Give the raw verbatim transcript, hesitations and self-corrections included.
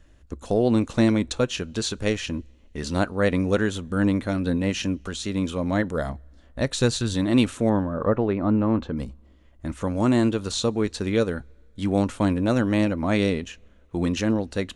The cold and clammy touch of dissipation is not writing letters of burning condemnation proceedings on my brow. Excesses in any form are utterly unknown to me, and from one end of the subway to the other, you won't find another man of my age who in general takes